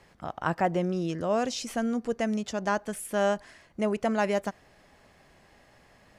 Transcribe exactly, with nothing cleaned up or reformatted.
academiilor și să nu putem niciodată să ne uităm la viața